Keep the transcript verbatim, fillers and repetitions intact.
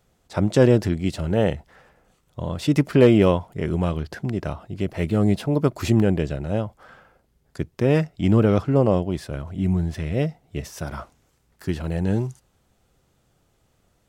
잠자리에 들기 전에 어, 씨디 플레이어의 음악을 틉니다. 이게 배경이 천구백구십 년대잖아요. 그때 이 노래가 흘러나오고 있어요. 이문세의 옛사랑. 그 전에는